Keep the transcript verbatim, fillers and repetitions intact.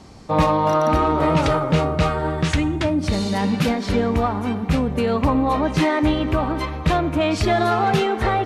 虽然双人行相望，拄着风雨这呢大，坎坷小路又歹